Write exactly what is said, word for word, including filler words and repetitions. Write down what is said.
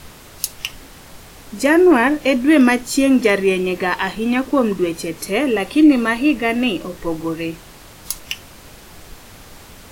Januar e dwe ma chieng' jarienyega ahinya kuom dweche te, lakini ma higa ni opogore.